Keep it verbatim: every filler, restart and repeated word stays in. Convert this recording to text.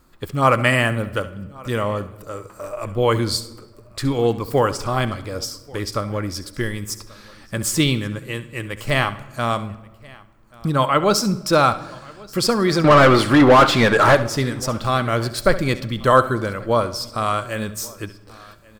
if not a man, a, you know, a, a boy who's too old before his time, I guess, based on what he's experienced and seen in the, in, in the camp. Um, you know, I wasn't, uh, for some reason when I was rewatching it, I hadn't seen it in some time. I was expecting it to be darker than it was, uh, and it's it